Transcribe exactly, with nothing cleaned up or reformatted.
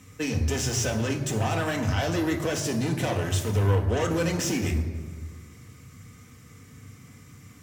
Disassembly to honoring highly requested new colors for their award-winning seating.